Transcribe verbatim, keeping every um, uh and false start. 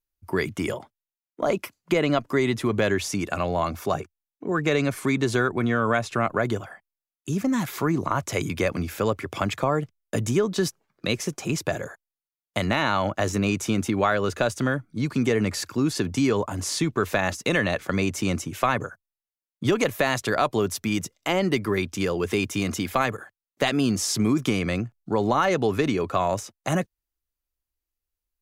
great deal. Like getting upgraded to a better seat on a long flight, or getting a free dessert when you're a restaurant regular. Even that free latte you get when you fill up your punch card, a deal just makes it taste better. And now, as an A T and T Wireless customer, you can get an exclusive deal on super fast internet from A T and T Fiber. You'll get faster upload speeds and a great deal with A T and T Fiber. That means smooth gaming, reliable video calls, and a